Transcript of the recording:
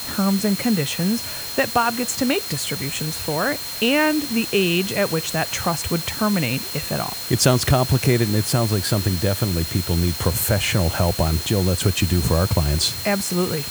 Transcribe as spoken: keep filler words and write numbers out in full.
terms and conditions that Bob gets to make distributions for, and the age at which that trust would terminate, if at all. It sounds complicated, and it sounds like something definitely people need professional help on. Jill, that's what you do for our clients. Absolutely.